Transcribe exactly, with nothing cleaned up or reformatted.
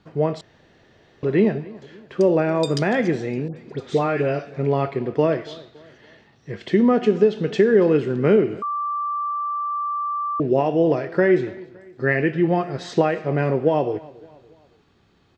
once it in to allow the magazine to slide up and lock into place. If too much of this material is removed, it will wobble like crazy. Granted, you want a slight amount of wobble.